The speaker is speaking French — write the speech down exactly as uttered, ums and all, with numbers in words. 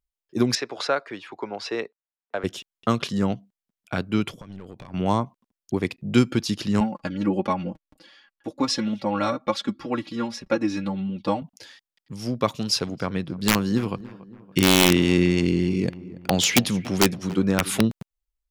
Et donc c'est pour ça qu'il faut commencer avec un client à deux à trois mille euros par mois ou avec deux petits clients à mille euros par mois. Pourquoi ces montants-là ? Parce que pour les clients, ce n'est pas des énormes montants. Vous, par contre, ça vous permet de bien vivre. Et ensuite, vous pouvez vous donner à fond